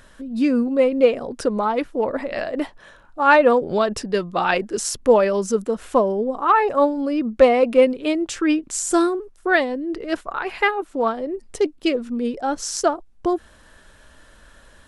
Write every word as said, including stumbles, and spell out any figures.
you may nail to my forehead. I don't want to divide the spoils of the foe. I only beg and entreat some friend, if I have one, to give me a sup of